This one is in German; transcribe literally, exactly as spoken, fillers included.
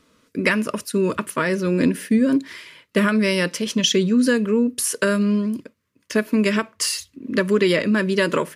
ganz oft zu Abweisungen führen. Da haben wir ja technische User Groups ähm, Treffen gehabt. Da wurde ja immer wieder darauf